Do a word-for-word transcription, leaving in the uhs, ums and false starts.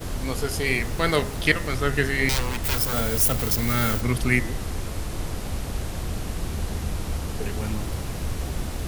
No sé si, bueno, quiero pensar que sí, esa, esa persona, Bruce Lee. Pero bueno.